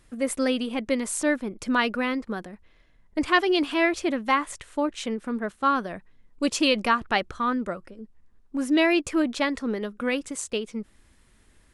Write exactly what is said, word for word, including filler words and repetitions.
This lady had been a servant to my grandmother, and having inherited a vast fortune from her father, which he had got by pawnbroking, was married to a gentleman of great estate and